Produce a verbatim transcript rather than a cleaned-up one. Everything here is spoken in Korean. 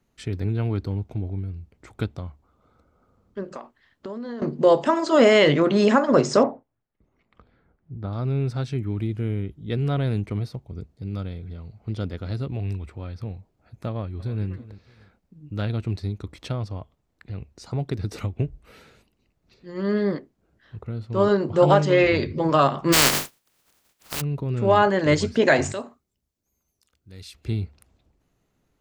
확실히 냉장고에 넣어놓고 먹으면 좋겠다. 그러니까 너는 뭐 평소에 요리하는 거 있어? 나는 사실 요리를 옛날에는 좀 했었거든. 옛날에 그냥 혼자 내가 해서 먹는 거 좋아해서 했다가 요새는 나이가 좀 드니까 귀찮아서 그냥 사 먹게 되더라고. 음, 그래서 너는 너가 하는 제일 음, 뭔가 음, 하는 거는 좋아하는 뭐가 레시피가 있을까? 있어? 레시피.